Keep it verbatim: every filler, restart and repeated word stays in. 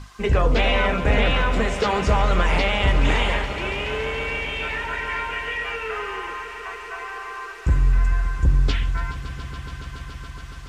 They go bam, bam, Flintstones all in my hand, man.